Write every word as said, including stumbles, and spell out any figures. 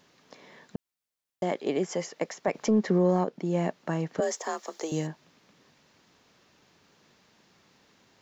that it is expecting to roll out the app by first half of the year.